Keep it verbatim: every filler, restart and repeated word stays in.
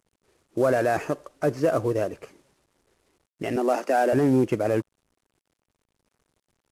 ولا لاحق أجزأه ذلك، لأن الله تعالى لم يوجب على